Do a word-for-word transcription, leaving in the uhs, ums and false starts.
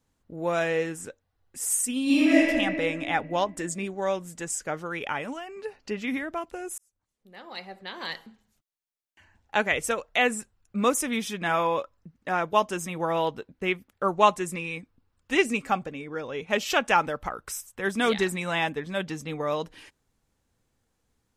was seen camping at Walt Disney World's Discovery Island. Did you hear about this? No, I have not. Okay, so as most of you should know, uh, Walt Disney World, they've, or Walt Disney, Disney Company really, has shut down their parks. There's no yeah. Disneyland, there's no Disney World.